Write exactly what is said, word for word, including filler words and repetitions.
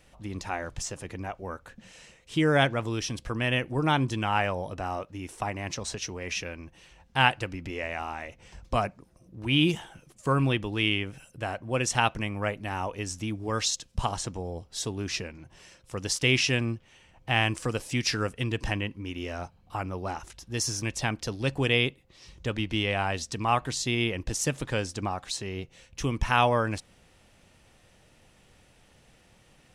the entire Pacifica network. Here at Revolutions Per Minute, we're not in denial about the financial situation at W B A I, but we firmly believe that what is happening right now is the worst possible solution for the station and for the future of independent media on the left. This is an attempt to liquidate W B A I's democracy and Pacifica's democracy to empower and